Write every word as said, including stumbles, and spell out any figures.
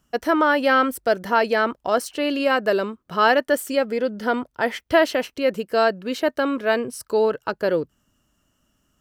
प्रथमायां स्पर्धायां ऑस्ट्रेलिया दलं भारतस्य विरुद्धं अष्टषष्ट्यधिक द्विशतं रन् स्कोर अकरोत्।